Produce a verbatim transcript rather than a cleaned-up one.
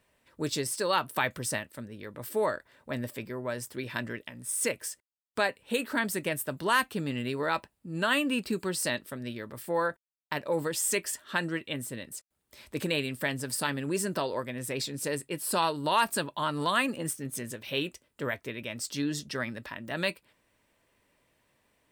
which is still up five percent from the year before, when the figure was three hundred six. But hate crimes against the Black community were up ninety-two percent from the year before, at over six hundred incidents. The Canadian Friends of Simon Wiesenthal organization says it saw lots of online instances of hate directed against Jews during the pandemic.